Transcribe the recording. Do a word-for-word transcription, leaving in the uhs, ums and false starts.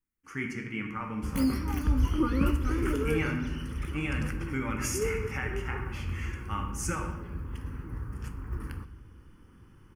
creativity and problem solving. And, and we want to stack that cache. Um, so,